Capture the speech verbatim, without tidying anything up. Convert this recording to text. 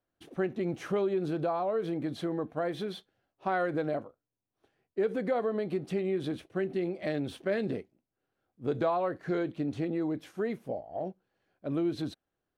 printing trillions of dollars in consumer prices higher than ever. If the government continues its printing and spending, the dollar could continue its free fall and lose its